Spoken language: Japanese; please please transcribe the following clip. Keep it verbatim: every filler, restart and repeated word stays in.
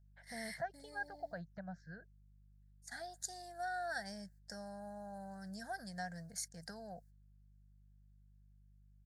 と、最近はどこか行ってます？最近は、えっと、日本になるんですけど、